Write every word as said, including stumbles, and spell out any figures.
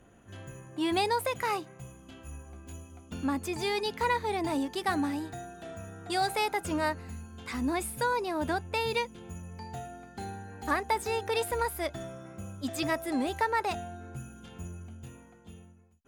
夢の世界。街中にカラフルな雪が舞い、妖精たちが楽しそうに踊っている。ファンタジークリスマスいちがつむいかまで。